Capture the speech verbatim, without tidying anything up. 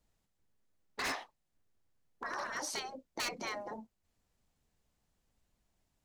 Ah, sí, te entiendo.